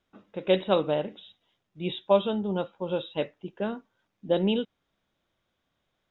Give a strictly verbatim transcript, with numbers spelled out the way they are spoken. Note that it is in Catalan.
Que aquests albergs disposen d'una fossa sèptica de mil